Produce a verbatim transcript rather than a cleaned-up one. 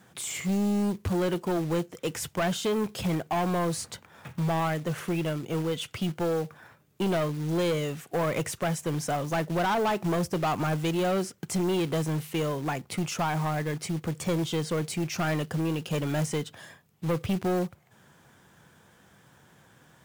too political with expression can almost mar the freedom in which people, you know, live or express themselves. Like, what I like most about my videos, to me, it doesn't feel like too try hard or too pretentious or too trying to communicate a message, where people